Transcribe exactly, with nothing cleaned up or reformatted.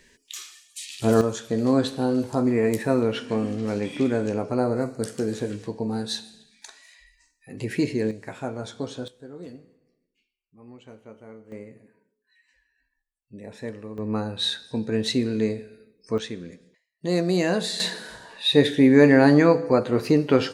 Para los que no están familiarizados con la lectura de la palabra, pues puede ser un poco más difícil encajar las cosas, pero bien, vamos a tratar de, de hacerlo lo más comprensible posible. Nehemías se escribió en el año cuatrocientos